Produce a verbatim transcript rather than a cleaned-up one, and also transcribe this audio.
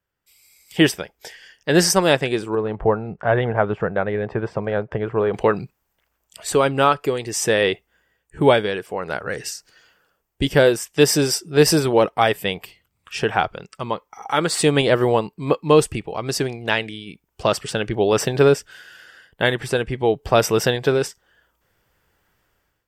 here's the thing. And this is something I think is really important. I didn't even have this written down to get into. This is something I think is really important. So I'm not going to say who I voted for in that race, because this is this is what I think should happen. Among, I'm assuming everyone, m- most people, I'm assuming ninety plus percent of people listening to this, ninety percent of people plus listening to this,